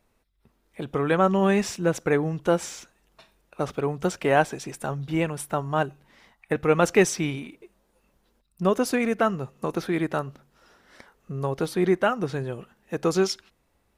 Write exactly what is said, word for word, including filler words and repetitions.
El problema no es las preguntas, las preguntas que haces, si están bien o están mal. El problema es que si no te estoy gritando, no te estoy gritando, no te estoy gritando, señor. Entonces,